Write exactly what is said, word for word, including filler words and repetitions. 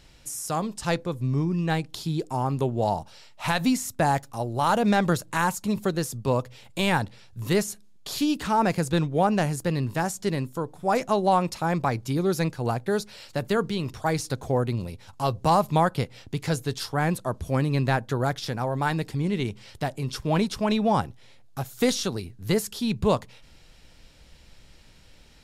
some type of Moon Knight key on the wall. Heavy spec, a lot of members asking for this book, and this key comic has been one that has been invested in for quite a long time by dealers and collectors, that they're being priced accordingly, above market, because the trends are pointing in that direction. I'll remind the community that in twenty twenty-one, officially, this key book